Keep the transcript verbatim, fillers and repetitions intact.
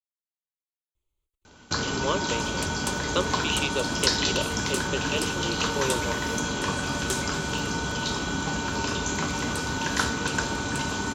In one nature, some species of Candida can potentially coil water.